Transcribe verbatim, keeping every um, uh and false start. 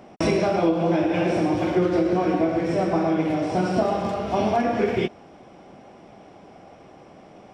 bersama Fakir Contoh dan Bersama Mahkamah Sasta Al-Marik